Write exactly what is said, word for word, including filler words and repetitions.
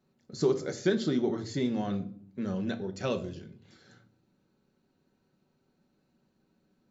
So it's essentially what we're seeing on, you know, network television.